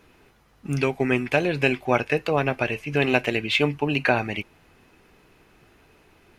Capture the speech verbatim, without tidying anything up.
Documentales del cuarteto han aparecido en la televisión pública americana.